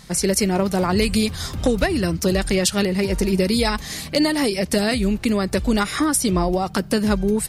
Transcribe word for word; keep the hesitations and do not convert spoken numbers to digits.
مراسلتنا روضة العلاقي قبيل انطلاق أشغال الهيئة الإدارية إن الهيئة يمكن أن تكون حاسمة وقد تذهب